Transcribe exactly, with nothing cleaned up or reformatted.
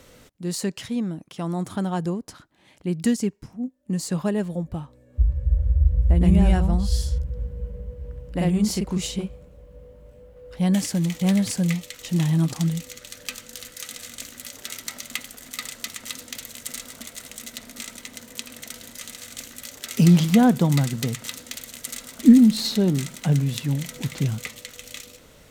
De ce crime qui en entraînera d'autres, les deux époux ne se relèveront pas. La, la nuit, nuit avance, la, la lune s'est couchée. Rien n'a sonné, rien n'a sonné, je n'ai rien entendu. Et il y a dans Macbeth une seule allusion au théâtre.